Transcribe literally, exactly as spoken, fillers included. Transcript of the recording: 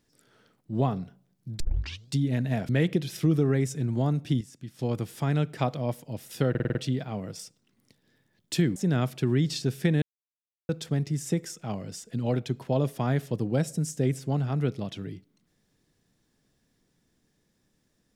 one. D N F. Make it through the race in one piece before the final cutoff of thirty hours. two. It's enough to reach the finish in twenty-six hours in order to qualify for the Western States one hundred lottery.